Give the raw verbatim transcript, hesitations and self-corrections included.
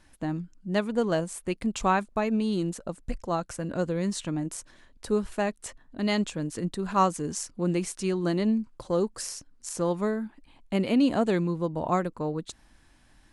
them. Nevertheless, they contrived by means of picklocks and other instruments to effect an entrance into houses when they steal linen, cloaks, silver, and any other movable article which